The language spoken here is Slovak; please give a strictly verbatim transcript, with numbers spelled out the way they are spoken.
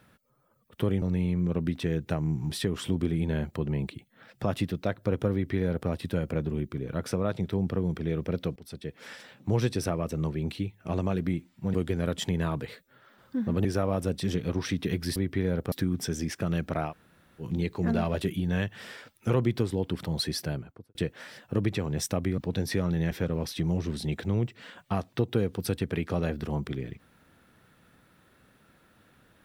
ktorým robíte, tam ste už slúbili iné podmienky. Platí to tak pre prvý pilier, platí to aj pre druhý pilier. Ak sa vrátim k tomu prvému pilieru, preto v podstate môžete zavádzať novinky, ale mali by dvojgeneračný nábeh. Uh-huh. Lebo nezavádzať, že rušíte existujúci pilier, pracujúce získané právo, niekomu uh-huh. dávate iné. Robí to zlotu v tom systéme. V podstate robíte ho nestabilné, potenciálne neférovosti môžu vzniknúť a toto je v podstate príklad aj v druhom pilieri.